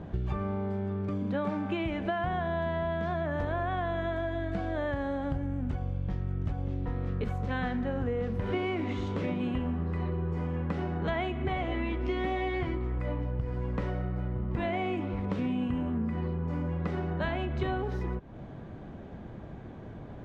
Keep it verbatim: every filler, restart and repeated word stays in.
Don't give up. It's time to live fierce dreams like Mary did. Brave dreams like Joseph.